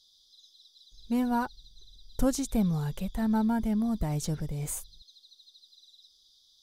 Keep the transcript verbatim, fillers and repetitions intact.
目は閉じても開けたままでも大丈夫です。